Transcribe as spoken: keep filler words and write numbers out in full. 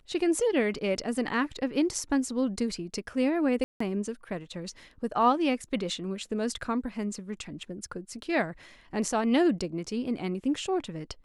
She considered it as an act of indispensable duty to clear away the claims of creditors with all the expedition which the most comprehensive retrenchments could secure, and saw no dignity in anything short of it.